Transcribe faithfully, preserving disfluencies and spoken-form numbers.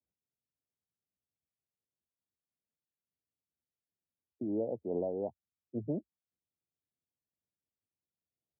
Sí, así es la vida. Ujú.